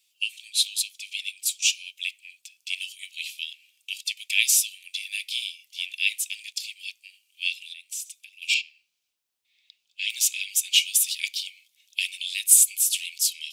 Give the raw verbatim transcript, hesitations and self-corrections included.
Hoffnungslos auf die wenigen Zuschauer blickend, die noch übrig waren. Doch die Begeisterung und die Energie, die ihn einst angetrieben hatten, waren längst erloschen. Eines Abends entschloss sich Akim, einen letzten Stream zu machen.